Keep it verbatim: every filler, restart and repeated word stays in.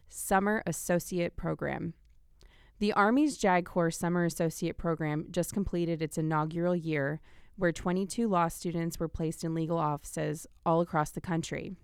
Summer Associate Program. The Army's JAG Corps Summer Associate Program just completed its inaugural year, where twenty-two law students were placed in legal offices all across the country.